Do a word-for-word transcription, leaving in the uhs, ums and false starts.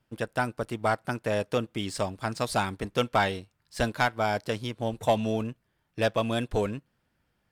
จะตั้งปฏิบัติตั้งแต่ต้นปีสองพันยี่สิบสามเป็นต้นไปซึ่งคาดว่าจะหีบโฮมข้อมูลและประเมินผล